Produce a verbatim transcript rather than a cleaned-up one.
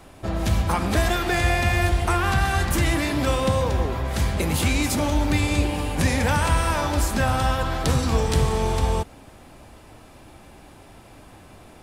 I met a man I didn't know, and he told me that I was not